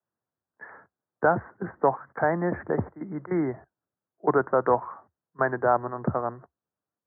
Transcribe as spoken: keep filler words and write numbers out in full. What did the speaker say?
Das ist doch keine schlechte Idee, oder etwa doch, meine Damen und Herren?